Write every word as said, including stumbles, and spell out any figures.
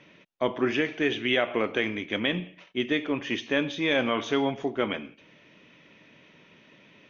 El projecte és viable tècnicament i té consistència en el seu enfocament.